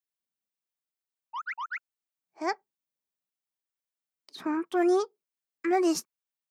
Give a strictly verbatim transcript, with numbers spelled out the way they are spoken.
え？ほんとに？無理し